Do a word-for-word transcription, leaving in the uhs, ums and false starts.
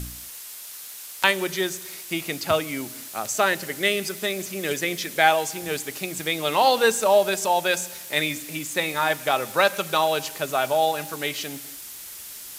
languages. He can tell you uh, scientific names of things. He knows ancient battles. He knows the kings of England. All this, all this, all this. And he's, he's saying, I've got a breadth of knowledge because I have all information.